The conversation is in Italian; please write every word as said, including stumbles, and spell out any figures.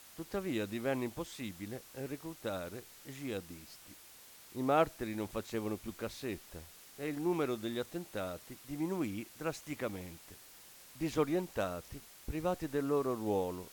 Tuttavia divenne impossibile reclutare jihadisti. I martiri non facevano più cassetta e il numero degli attentati diminuì drasticamente. Disorientati, privati del loro ruolo